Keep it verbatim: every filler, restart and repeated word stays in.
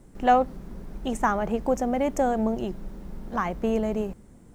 แล้วอีกสามอาทิตย์กูจะไม่ได้เจอมึงอีกหลายปีเลยดิ